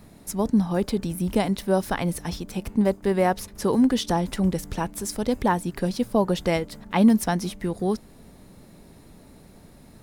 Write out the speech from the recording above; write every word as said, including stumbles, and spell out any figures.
Es wurden heute die Siegerentwürfe eines Architektenwettbewerbs zur Umgestaltung des Platzes vor der Blasienkirche vorgestellt. einundzwanzig Büros